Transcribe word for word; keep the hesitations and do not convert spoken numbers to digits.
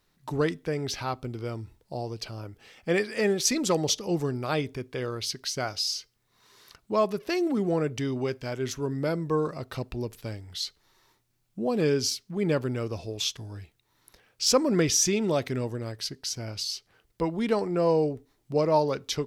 great things happen to them all the time. And it, and it seems almost overnight that they're a success. Well, the thing we want to do with that is remember a couple of things. One is we never know the whole story. Someone may seem like an overnight success, but we don't know what all it took